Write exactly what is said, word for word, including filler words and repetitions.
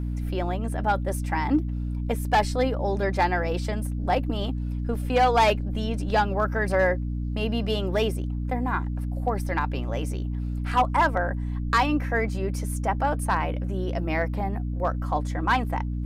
feelings about this trend, especially older generations like me who feel like these young workers are maybe being lazy. They're not. Of course they're not being lazy. However, I encourage you to step outside of the American work culture mindset.